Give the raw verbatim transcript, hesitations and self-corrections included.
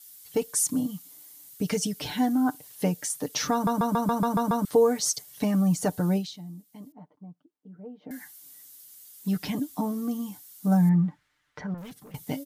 Fix me, because you cannot fix the trauma, forced family separation, and ethnic erasure. You can only learn to live with it.